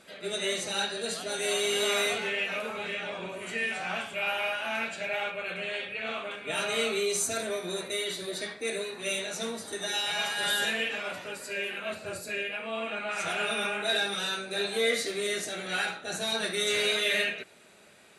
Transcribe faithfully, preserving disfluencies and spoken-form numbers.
दिवदेशाचतुष्पदे या देवी सर्वभूतेषु शक्तिरूपेण संस्थिता नमस्तस्यै नमस्तस्यै नमो नमः सर्वमङ्गलमाङ्गल्ये शिवे सर्वार्थसाधके